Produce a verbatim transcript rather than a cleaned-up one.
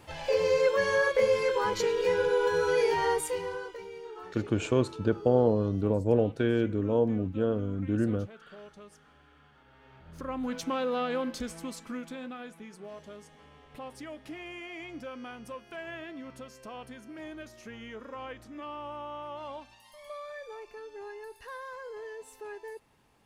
Quelque chose qui dépend de la volonté de l'homme ou bien de l'humain. From which my lioness will scrutinize these waters. Plus your king demands of venue to start his ministry right now. More like a royal palace for the